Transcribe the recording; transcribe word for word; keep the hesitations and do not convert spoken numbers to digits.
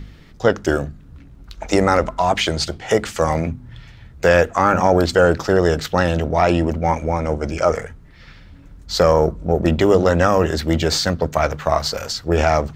click-through, the amount of options to pick from that aren't always very clearly explained why you would want one over the other. So what we do at Linode is we just simplify the process. We have